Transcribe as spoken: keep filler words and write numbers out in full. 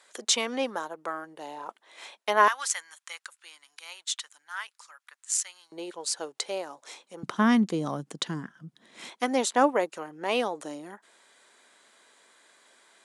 The chimney might have burned out, and I was in the thick of being engaged to the night clerk at the Singing Needles Hotel in Pineville at the time, and there's no regular mail there.